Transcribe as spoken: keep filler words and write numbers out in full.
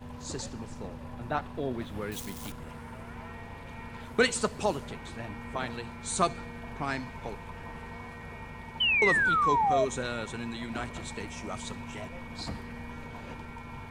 system of thought, and that always worries me deeply. But it's the politics, then, finally, subprime politics. Full of eco-posers, and in the United States you have some gems.